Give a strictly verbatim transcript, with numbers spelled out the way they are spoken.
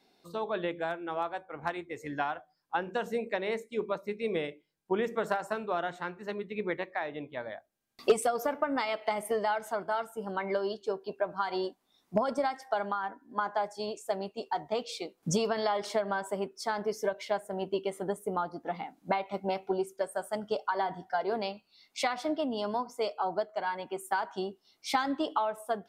उत्सव को लेकर नवागत प्रभारी तहसीलदार अंतर सिंह कनेस की उपस्थिति में पुलिस प्रशासन द्वारा शांति समिति की बैठक का आयोजन किया गया। इस अवसर पर नायब तहसीलदार सरदार सिंह मंडलोई, चौकी प्रभारी भोजराज परमार, माताजी समिति अध्यक्ष जीवनलाल शर्मा सहित शांति सुरक्षा समिति के सदस्य मौजूद रहे। बैठक में पुलिस प्रशासन के आला अधिकारियों ने शासन के नियमों से अवगत कराने के साथ ही शांति और सद